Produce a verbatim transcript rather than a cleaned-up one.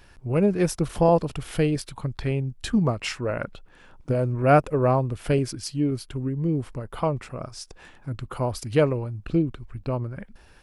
When it is the fault of the face to contain too much red, then red around the face is used to remove by contrast and to cause the yellow and blue to predominate.